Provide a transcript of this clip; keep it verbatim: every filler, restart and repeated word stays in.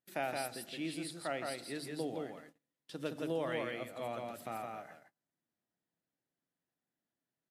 confess that Jesus Christ is Lord, to the glory of God the Father.